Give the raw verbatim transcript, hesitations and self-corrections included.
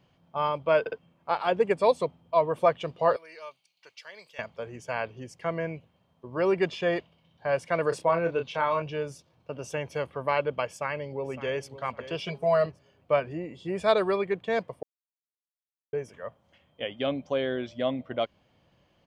Um, but I, I think it's also a reflection partly of the training camp that he's had. He's come in really good shape, has kind of responded to the challenges that the Saints have provided by signing Willie Gay, some competition for him. But he, he's had a really good camp before days ago. Yeah, young players, young production.